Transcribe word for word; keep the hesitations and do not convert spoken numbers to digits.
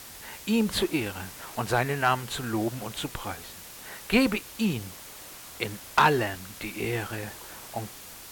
ihm zu ehren und seinen Namen zu loben und zu preisen. Gebe ihm in allem die Ehre und